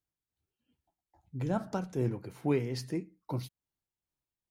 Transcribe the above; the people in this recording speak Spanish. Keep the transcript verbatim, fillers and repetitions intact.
Gran parte de lo que fue este construido